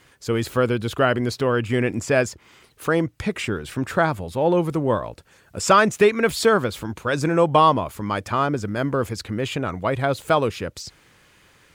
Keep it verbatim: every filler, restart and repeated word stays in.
So he's further describing the storage unit and says, frame pictures from travels all over the world. A signed statement of service from President Obama from my time as a member of his Commission on White House Fellowships.